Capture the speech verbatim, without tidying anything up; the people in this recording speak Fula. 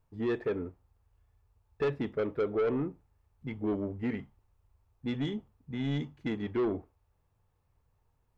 jiyeten tati pentagon ɗi gogu giri ɗiɗi ɗi keedi dow